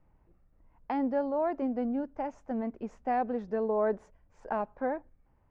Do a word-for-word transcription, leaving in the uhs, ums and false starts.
And the Lord in the New Testament established the Lord's Supper